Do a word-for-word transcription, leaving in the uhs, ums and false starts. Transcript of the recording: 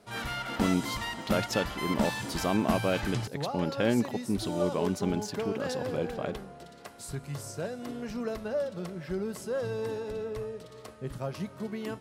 und gleichzeitig eben auch Zusammenarbeit mit experimentellen Gruppen, sowohl bei unserem Institut als auch weltweit.